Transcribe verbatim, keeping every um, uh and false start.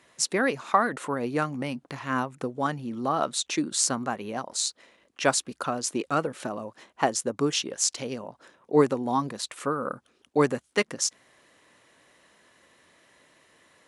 It's very hard for a young mink to have the one he loves choose somebody else, just because the other fellow has the bushiest tail, or the longest fur, or the thickest.